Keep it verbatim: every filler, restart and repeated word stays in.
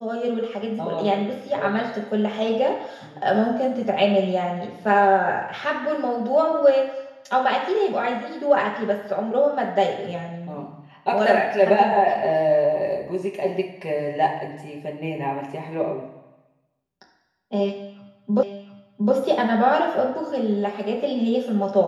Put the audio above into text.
الفطاير والحاجات دي كلّها، يعني بُصّي عملت كل حاجة آآ ممكن تتعمل يعني، فحبّوا الموضوع و هُم أكيد هيبقوا عايزين يدوقوا أكلي، بس عمرهم ما اتضايقوا يعني آه، أكتر ولا أكلة حتى بقى فرحوا. آآ جوزِك قال لِك لأ أنتِ فنانة عملتيها حلوة أوي؟ آآ ب بُصّي أنا باعرف أطبخ الحاجات اللي هي في المطاعم.